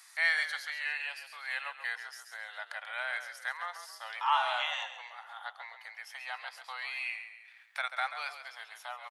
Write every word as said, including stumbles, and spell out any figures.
Eh, de hecho, sí, yo ya estudié lo que es este, la carrera de sistemas. Ahorita, ah, como, como quien dice, ya me estoy tratando de especializar, ¿no?